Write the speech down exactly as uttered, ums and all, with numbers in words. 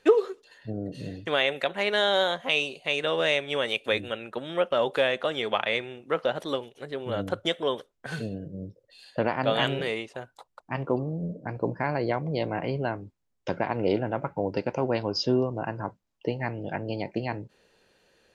Ừ, ừ. Nhưng mà em cảm thấy nó hay hay đối với em, nhưng mà nhạc Việt Ừ. mình cũng rất là ok, có nhiều bài em rất là thích luôn, nói chung là Ừ. thích nhất luôn. Ừ. Ừ. Thật ra anh Còn anh anh thì sao? anh cũng anh cũng khá là giống vậy, mà ý là thật ra anh nghĩ là nó bắt nguồn từ cái thói quen hồi xưa mà anh học tiếng Anh rồi anh nghe nhạc tiếng Anh,